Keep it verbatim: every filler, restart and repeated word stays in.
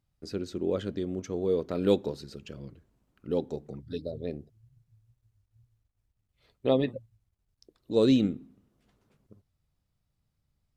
defensores uruguayos tienen muchos huevos, están locos esos chabones. Locos completamente. No, a mí- Godín.